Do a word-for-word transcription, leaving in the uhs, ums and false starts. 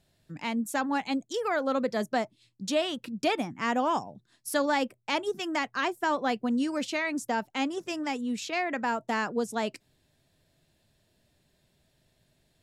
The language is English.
And someone, and Igor a little bit does, but Jake didn't at all. So like anything that I felt like when you were sharing stuff, anything that you shared about that was like,